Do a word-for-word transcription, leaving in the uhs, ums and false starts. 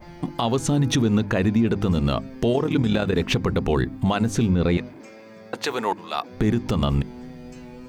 അവസാനിച്ചുവെന്ന് കരുതിയിടത്തു നിന്ന് പോറലുമില്ലാതെ രക്ഷപ്പെട്ടപ്പോൾ മനസ്സിൽ നിറയെ അച്ചവനോടുള്ള പെരുത്ത നന്ദി.